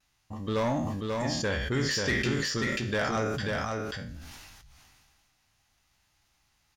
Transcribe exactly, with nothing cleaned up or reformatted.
Blanc, Blanc ist der höchste Gipfel der Alpen. Der Alpen.